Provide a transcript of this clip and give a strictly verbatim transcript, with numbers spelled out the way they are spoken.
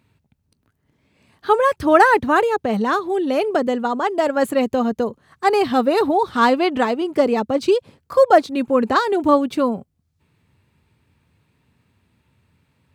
હમણાં થોડા અઠવાડિયા પહેલાં હું લેન બદલવામાં નર્વસ રહેતો હતો અને હવે હું હાઈવે ડ્રાઈવિંગ કર્યા પછી ખૂબ જ નિપુણતા અનુભવું છું.